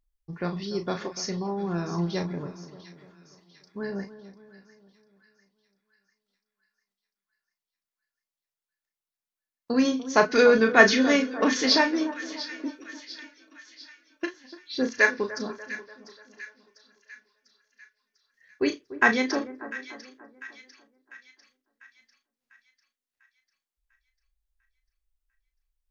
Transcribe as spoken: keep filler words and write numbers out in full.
Donc leur vie est pas forcément, heu, enviable, ouais. Ouais, ouais. Oui, ça peut ne pas durer, on sait jamais. J'espère pour toi. Oui, à bientôt.